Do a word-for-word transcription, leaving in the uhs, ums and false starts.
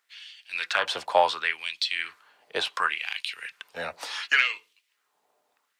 and the types of calls that they went to is pretty accurate. Yeah. You know,